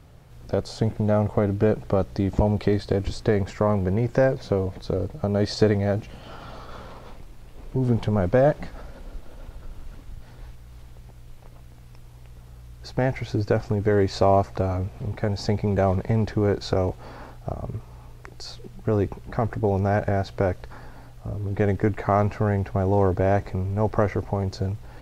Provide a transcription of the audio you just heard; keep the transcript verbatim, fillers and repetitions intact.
That's sinking down quite a bit, but the foam cased edge is staying strong beneath that, so it's a, a nice sitting edge. Moving to my back. This mattress is definitely very soft. Uh, I'm kind of sinking down into it, so um, it's really comfortable in that aspect. Um, I'm getting good contouring to my lower back and no pressure points in